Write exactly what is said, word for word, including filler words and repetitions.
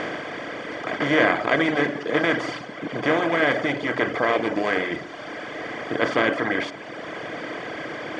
Yeah, I mean, it, and it's the only way I think you could probably, aside from your